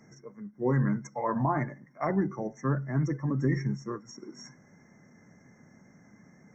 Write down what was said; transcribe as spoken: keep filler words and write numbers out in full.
of employment are mining, agriculture, and accommodation services.